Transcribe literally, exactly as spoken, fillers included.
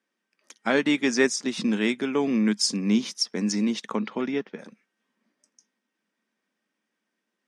All die gesetzlichen Regelungen nützen nichts, wenn sie nicht kontrolliert werden.